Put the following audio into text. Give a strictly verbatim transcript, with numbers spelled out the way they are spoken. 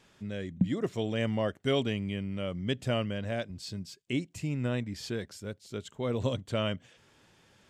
A beautiful landmark building in uh, Midtown Manhattan since eighteen ninety-six. That's that's quite a long time.